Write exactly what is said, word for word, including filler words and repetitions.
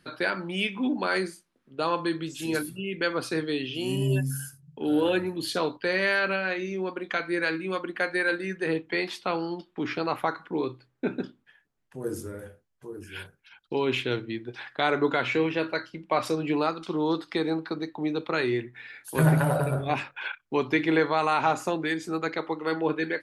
até amigo, mas dá uma bebidinha ali, bebe uma cervejinha, Isso. o É. ânimo se altera, aí uma brincadeira ali, uma brincadeira ali, de repente tá um puxando a faca pro outro. Pois é, pois é. Poxa vida. Cara, meu cachorro já tá aqui passando de um lado pro outro, querendo que eu dê comida pra ele. Vou ter que levar, vou ter que levar lá a ração dele, senão daqui a pouco vai morder minha